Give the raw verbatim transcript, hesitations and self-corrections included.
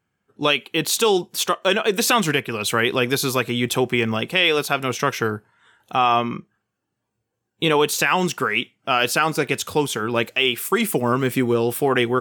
like it's still. Stru- I know, this sounds ridiculous, right? Like this is like a utopian, like, hey, let's have no structure. Um, you know, it sounds great. Uh, it sounds like it's closer, like a freeform, if you will, four day work